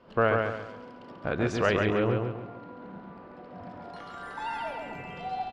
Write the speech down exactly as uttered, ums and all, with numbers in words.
Right. At this rate, you will.